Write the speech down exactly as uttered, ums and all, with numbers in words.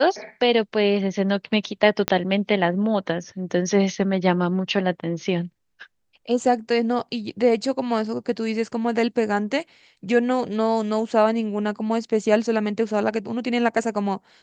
pero pues ese no me quita totalmente las motas, entonces ese me llama mucho la atención. Exacto, es no, y de hecho como eso que tú dices como del pegante, yo no, no, no usaba ninguna como especial, solamente usaba la que uno tiene en la casa como